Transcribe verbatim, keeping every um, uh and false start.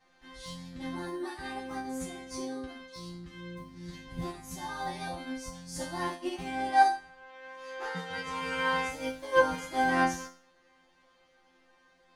Now I might have upset too much. That's all it was, so I give it up. I went to yours if it was the last.